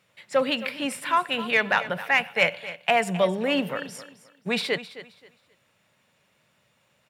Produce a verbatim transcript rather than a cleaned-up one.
So he, he's talking here about the fact that as believers, we should